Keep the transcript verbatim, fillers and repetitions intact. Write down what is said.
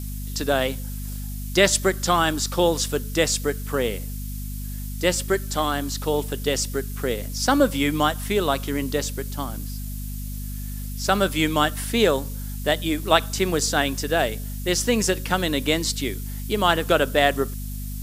today. Desperate times calls for desperate prayer. Desperate times call for desperate prayer. Some of you might feel like you're in desperate times. Some of you might feel that you, like Tim was saying today, there's things that come in against you. You might have got a bad